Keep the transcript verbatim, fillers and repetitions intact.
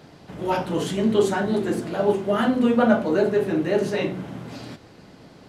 cuatrocientos años de esclavos, ¿cuándo iban a poder defenderse?